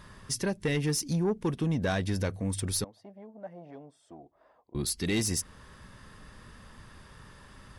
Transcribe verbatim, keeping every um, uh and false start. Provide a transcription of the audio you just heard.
estratégias e oportunidades da construção civil na região sul. Os treze